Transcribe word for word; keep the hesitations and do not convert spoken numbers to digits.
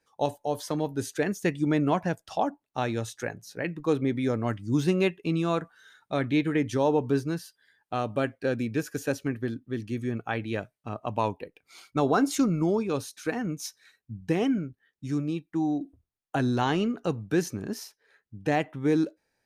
of, of some of the strengths that you may not have thought are your strengths, right? Because maybe you're not using it in your uh, day-to-day job or business, uh, but uh, the DISC assessment will, will give you an idea uh, about it. Now, once you know your strengths, then you need to align a business that will